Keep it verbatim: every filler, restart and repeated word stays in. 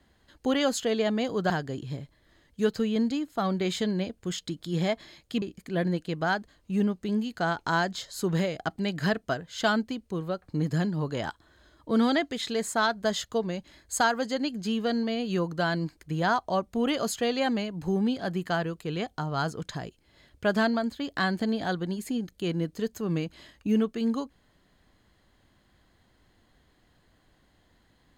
पूरे ऑस्ट्रेलिया में उदाह आ गई है। योथुयिंडी फाउंडेशन ने पुष्टि की है कि लड़ने के बाद यूनुपिंगी का आज सुबह अपने घर पर शांतिपूर्वक निधन हो गया। उन्होंने पिछले सात दशकों में सार्वजनिक जीवन में योगदान दिया और पूरे ऑस्ट्रेलिया में भूमि अधिकारों के लिए आवाज उठाई। प्रधानमंत्री एंथनी अल्बनीसी के नेतृत्व में यूनुपिंगो